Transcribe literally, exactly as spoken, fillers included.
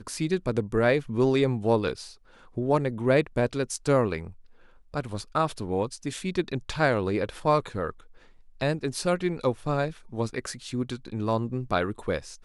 succeeded by the brave William Wallace, who won a great battle at Stirling, but was afterwards defeated entirely at Falkirk, and in thirteen oh five was executed in London by request.